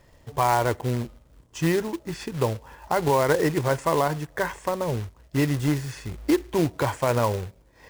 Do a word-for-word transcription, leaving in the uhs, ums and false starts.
Para com Tiro e Sidom. Agora ele vai falar de Cafarnaum. E ele diz assim: e tu, Cafarnaum,